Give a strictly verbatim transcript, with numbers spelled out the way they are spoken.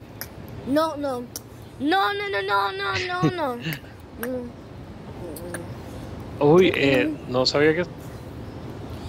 No, no. No, no, no, no, no, no, no. Uy, eh, no sabía que...